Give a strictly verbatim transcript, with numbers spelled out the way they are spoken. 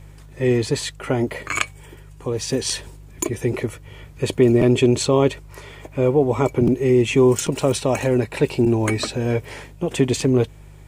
is this crank pulley sits. If you think of this being the engine side, uh, what will happen is you'll sometimes start hearing a clicking noise, uh, not too dissimilar